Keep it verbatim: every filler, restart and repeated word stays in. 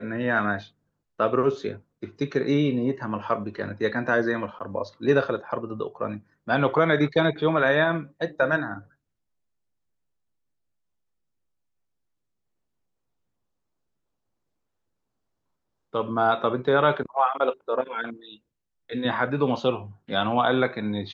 ان هي ماشي. طب روسيا تفتكر ايه نيتها من الحرب؟ كانت هي كانت عايزه ايه من الحرب اصلا؟ ليه دخلت حرب ضد اوكرانيا مع ان اوكرانيا دي كانت في يوم من الايام حته منها؟ طب ما طب انت ايه رايك ان هو عمل اختراع ان ان يحددوا مصيرهم؟ يعني هو قال لك ان